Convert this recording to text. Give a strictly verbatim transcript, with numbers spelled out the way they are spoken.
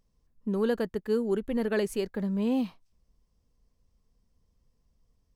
நூலகத்துக்கு உறுப்பினர்களை சேர்க்கணுமே.